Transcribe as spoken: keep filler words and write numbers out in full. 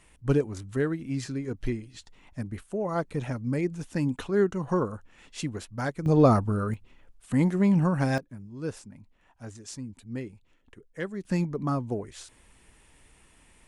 But it was very easily appeased, and before I could have made the thing clear to her, she was back in the library, fingering her hat and listening, as it seemed to me, to everything but my voice.